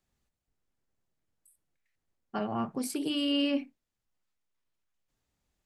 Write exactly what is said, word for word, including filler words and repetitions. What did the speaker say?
Kalau aku sih